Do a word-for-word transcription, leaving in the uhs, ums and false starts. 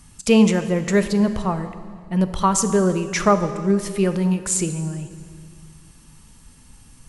danger of their drifting apart, and the possibility troubled Ruth Fielding exceedingly.